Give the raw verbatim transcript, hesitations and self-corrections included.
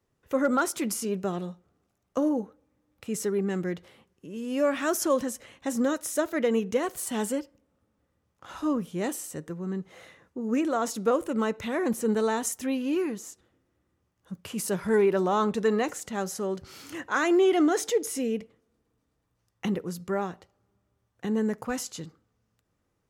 For her mustard seed bottle. Oh, Kisa remembered. Your household has, has not suffered any deaths, has it? Oh, yes, said the woman. We lost both of my parents in the last three years. Kisa hurried along to the next household. I need a mustard seed. And it was brought. And then the question.